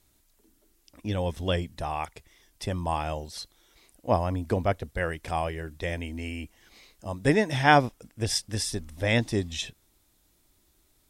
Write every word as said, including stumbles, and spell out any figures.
you know, of late, Doc, Tim Miles. Well, I mean, going back to Barry Collier, Danny Nee, um, they didn't have this this advantage